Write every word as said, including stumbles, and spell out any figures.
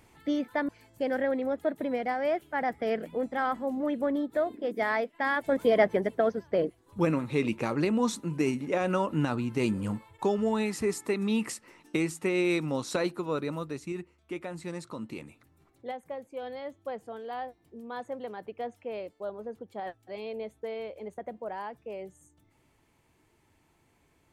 que nos reunimos por primera vez para hacer un trabajo muy bonito que ya está a consideración de todos ustedes. Bueno, Angélica, hablemos de llano navideño. ¿Cómo es este mix, este mosaico, podríamos decir? ¿Qué canciones contiene? Las canciones pues son las más emblemáticas que podemos escuchar en, este, en esta temporada, que es